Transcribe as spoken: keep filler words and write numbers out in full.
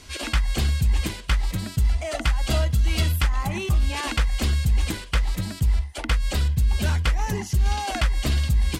Naquele jeito.